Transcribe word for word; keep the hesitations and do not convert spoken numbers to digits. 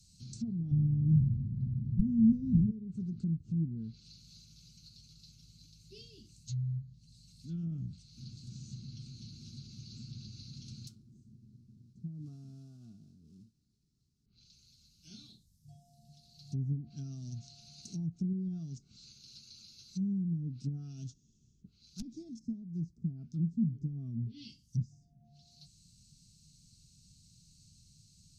Come on. I hate waiting for the computer. Steve! Ugh. Come on. L. There's an L. Oh, three L's. Oh my gosh. I can't solve this crap. I'm too dumb.